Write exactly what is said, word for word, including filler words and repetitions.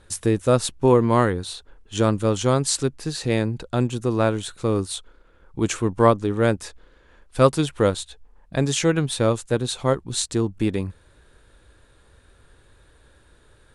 As they thus bore Marius, Jean Valjean slipped his hand under the latter's clothes, which were broadly rent, felt his breast, and assured himself that his heart was still beating.